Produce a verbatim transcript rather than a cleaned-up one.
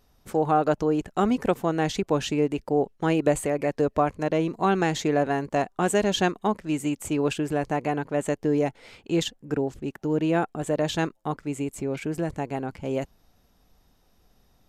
Hallgatóit, a mikrofonnál Sipos Ildikó, mai beszélgető partnereim Almási Levente, az er es em akvizíciós üzletágának vezetője, és Gróf Viktória, az er es em akvizíciós üzletágának helyettese.